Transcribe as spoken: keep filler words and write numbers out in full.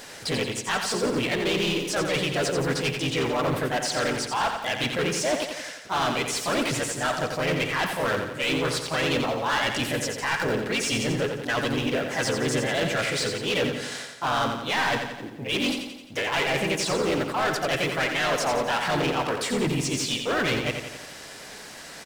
opportunities. Absolutely, and maybe someday he does overtake D J Wonnum for that starting spot. That'd be pretty sick. Um, it's funny because it's not the plan they had for him. They were playing him a lot at defensive tackle in preseason, but now the need has arisen at edge rusher, so they need him. Um, yeah, maybe. I, I think it's totally in the cards, but I think right now it's all about how many opportunities is he earning.